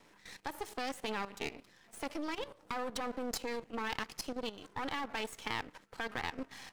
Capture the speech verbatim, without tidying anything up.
That's the first thing I would do. Secondly, I will jump into my activity on our Basecamp program.